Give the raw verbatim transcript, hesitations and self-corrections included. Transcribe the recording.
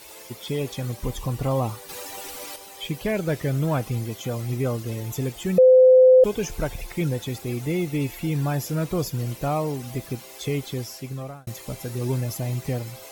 de ceea ce nu poți controla. Și chiar dacă nu atingi acel nivel de înțelepciune, totuși practicând aceste idei vei fi mai sănătos mental decât cei ce sunt ignoranți față de lumea sa internă.